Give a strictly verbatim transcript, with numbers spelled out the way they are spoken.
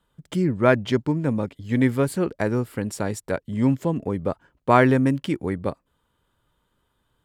ꯀꯤ ꯔꯥꯖ꯭ꯌ ꯄꯨꯝꯅꯃꯛ ꯌꯨꯅꯤꯚꯔꯁꯦꯜ ꯑꯦꯗꯜꯠ ꯐ꯭ꯔꯦꯟꯆꯥꯏꯖꯇ ꯌꯨꯝꯐꯝ ꯑꯣꯏꯕ ꯄꯥꯔꯂꯤꯌꯥꯃꯦꯟꯠꯀꯤ ꯑꯣꯏꯕ